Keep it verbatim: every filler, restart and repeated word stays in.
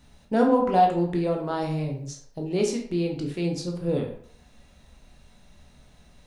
No more blood will be on my hands, unless it be in defense of her.